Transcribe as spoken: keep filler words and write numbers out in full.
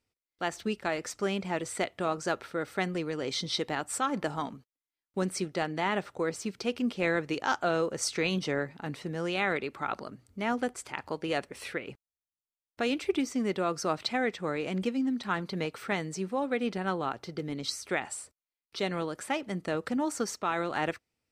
Last week I explained how to set dogs up for a friendly relationship outside the home. Once you've done that, of course, you've taken care of the uh-oh, a stranger, unfamiliarity problem. Now let's tackle the other three. By introducing the dogs off territory and giving them time to make friends, you've already done a lot to diminish stress. General excitement, though, can also spiral out of